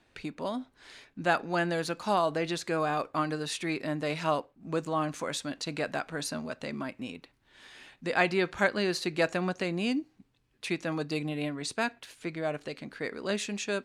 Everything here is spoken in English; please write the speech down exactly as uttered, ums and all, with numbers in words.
people that when there's a call, they just go out onto the street and they help with law enforcement to get that person what they might need. The idea partly is to get them what they need, treat them with dignity and respect, figure out if they can create relationship,